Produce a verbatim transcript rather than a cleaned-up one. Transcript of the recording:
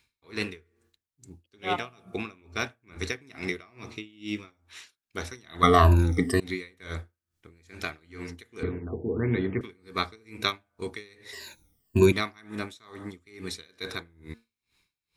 nổi lên được. Tôi nghĩ đó là cũng là một cách mà phải chấp nhận điều đó, mà khi mà bà xác nhận và làm content creator, rồi người sáng tạo nội dung chất lượng, đổ đến nội dung chất lượng thì bà cứ yên tâm. Ok, mười năm, hai mươi năm sau nhiều khi mình sẽ trở thành